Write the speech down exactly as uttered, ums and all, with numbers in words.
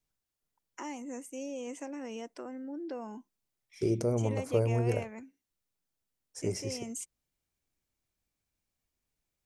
Ah, esa sí, esa la veía todo el mundo. Sí, todo el Sí mundo la fue llegué a muy viral. ver. Sí, Sí, sí, sí, en sí.